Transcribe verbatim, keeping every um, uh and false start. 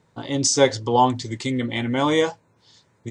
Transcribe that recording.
Uh, insects belong to the kingdom Animalia.